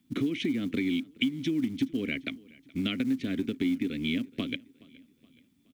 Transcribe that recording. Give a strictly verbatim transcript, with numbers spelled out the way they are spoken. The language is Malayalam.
ഘോഷയാത്രയിൽ ഇഞ്ചോടിഞ്ച് പോരാട്ടം. നടന ചാരുത പെയ്തിറങ്ങിയ പകൽ.